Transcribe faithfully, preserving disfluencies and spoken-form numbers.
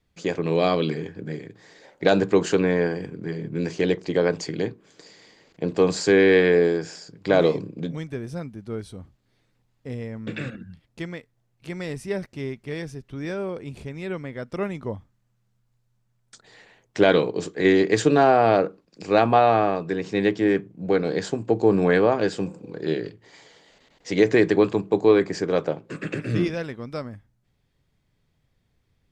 energías renovables, de grandes producciones de, de energía eléctrica acá en Chile. Entonces, claro, Muy, de- muy interesante todo eso. Em, ¿qué me, qué me decías que, que habías estudiado ingeniero mecatrónico? claro, os- eh, es una rama de la ingeniería que, bueno, es un poco nueva. Es un, eh, si quieres te, te cuento un poco de qué se trata. Sí, dale, contame.